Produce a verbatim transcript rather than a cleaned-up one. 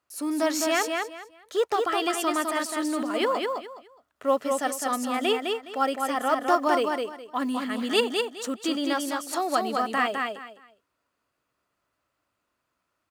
सुन्दरश्याम, के तपाईँले समाचार सुन्नुभयो? प्रोफेसर सौम्याले परीक्षा रद्द गरे अनि हामीले छुट्टी लिन सक्छौँ भनी बताए।